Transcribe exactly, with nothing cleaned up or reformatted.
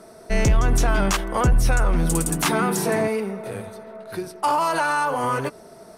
On time, on time is what the time say. Cause all I wanna